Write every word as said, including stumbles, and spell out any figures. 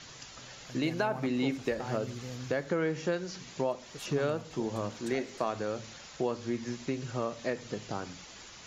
Linda believed that her decorations brought cheer to her late father, who was visiting her at the time.